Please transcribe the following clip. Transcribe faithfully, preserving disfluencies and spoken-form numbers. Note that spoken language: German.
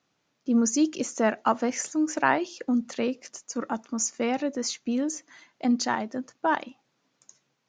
Die Musik ist sehr abwechslungsreich und trägt zur Atmosphäre des Spiels entscheidend bei.